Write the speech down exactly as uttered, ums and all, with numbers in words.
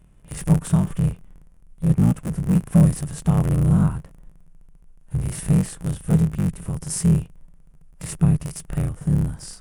He spoke softly, yet not with the weak voice of a starveling lad, and his face was very beautiful to see, despite its pale thinness.